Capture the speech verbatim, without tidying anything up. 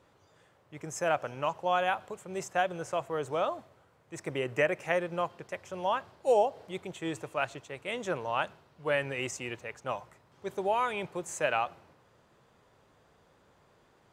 You can set up a knock light output from this tab in the software as well. This can be a dedicated knock detection light, or you can choose to flash a check engine light when the E C U detects knock. With the wiring inputs set up,